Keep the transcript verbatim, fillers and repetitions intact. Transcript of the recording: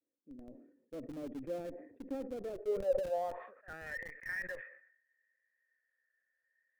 you know, something like the drive. She talks about that four nothing loss uh, is kind of